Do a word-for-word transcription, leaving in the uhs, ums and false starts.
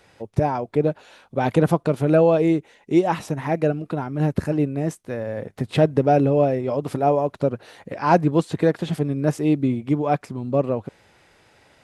وبتاع وكده. وبعد كده افكر في اللي هو ايه، ايه احسن حاجه انا ممكن اعملها تخلي الناس ت- تتشد بقى، اللي هو يقعدوا في القهوه اكتر. قعد يبص كده اكتشف ان الناس ايه بيجيبوا اكل من بره